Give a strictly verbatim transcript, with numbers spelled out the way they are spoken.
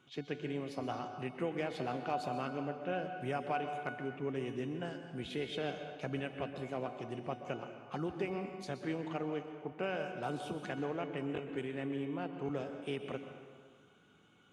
සිත කිරීම සඳහා ලිට්‍රෝ ගෑස් ලංකා සමාගමට ව්‍යාපාරික කටයුතු වල යෙදෙන්න විශේෂ කැබිනට් පත්‍රිකාවක් ඉදිරිපත් කළා. අලුතෙන් සැපයුම් කරුවෙකුට ලන්සු කැඳවලා ටෙන්ඩර් පිරිනැමීම තුළ ඒ